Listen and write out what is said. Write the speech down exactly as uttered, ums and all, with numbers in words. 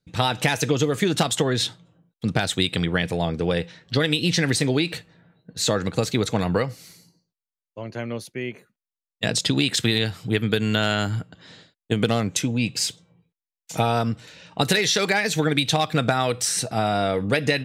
podcast that goes over a few of the top stories from the past week, and we rant along the way. Joining me each and every single week, Sergeant McCluskey. What's going on, bro? Long time no speak. Yeah, it's two weeks. We uh, we haven't been uh, we haven't been on in two weeks. Um, on today's show, guys, we're going to be talking about uh, Red Dead